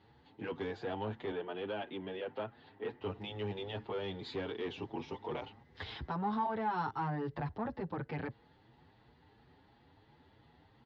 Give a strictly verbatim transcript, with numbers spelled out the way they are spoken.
Y lo que deseamos es que de manera inmediata estos niños y niñas puedan iniciar eh, su curso escolar. Vamos ahora al transporte porque...